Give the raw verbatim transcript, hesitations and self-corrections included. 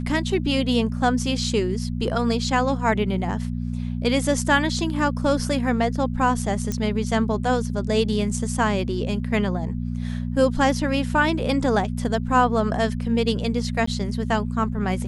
Country beauty in clumsiest shoes, be only shallow-hearted enough. It is astonishing how closely her mental processes may resemble those of a lady in society in crinoline, who applies her refined intellect to the problem of committing indiscretions without compromising